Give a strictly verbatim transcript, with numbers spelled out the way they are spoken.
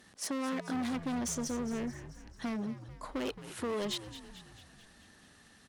So our unhappiness is over. I'm quite foolish.